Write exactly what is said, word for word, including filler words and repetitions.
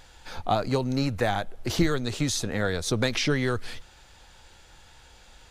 Uh, you'll need that here in the Houston area. So make sure you're